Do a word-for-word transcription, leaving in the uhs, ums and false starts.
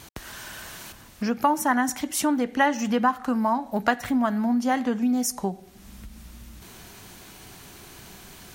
Je pense à l'inscription des plages du débarquement au patrimoine mondial de l'UNESCO.